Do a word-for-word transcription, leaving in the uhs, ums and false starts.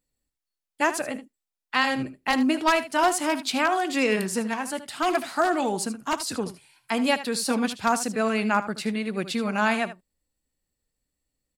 That's and and, and midlife does have challenges and has a ton of hurdles and obstacles. And yet there's so much possibility and opportunity, which you and I have